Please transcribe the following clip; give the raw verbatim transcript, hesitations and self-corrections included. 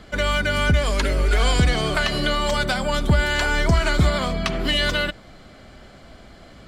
No, no, no, no, no, no. I know what I want.